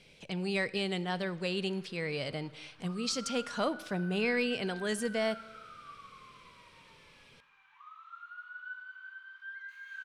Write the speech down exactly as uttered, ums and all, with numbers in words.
And we are in another waiting period, and, and we should take hope from Mary and Elizabeth.